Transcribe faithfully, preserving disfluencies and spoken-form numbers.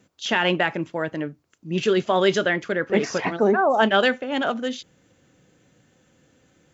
chatting back and forth and mutually follow each other on Twitter pretty exactly. quick. Like, oh, another fan of the show.